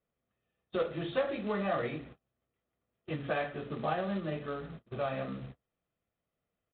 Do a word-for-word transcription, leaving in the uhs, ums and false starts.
So Giuseppe Guarneri, in fact, is the violin maker that I am